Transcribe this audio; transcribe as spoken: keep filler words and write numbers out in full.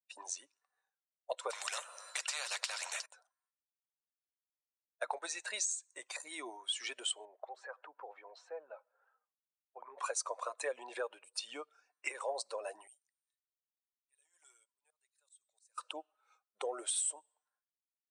Finzi, Antoine Moulin était à la clarinette. La compositrice écrit au sujet de son concerto pour violoncelle, au nom presque emprunté à l'univers de Dutilleux, Errance dans la nuit. Elle a eu le bonheur d'écrire ce concerto dont le son